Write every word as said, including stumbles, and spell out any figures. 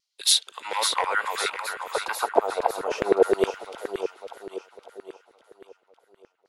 among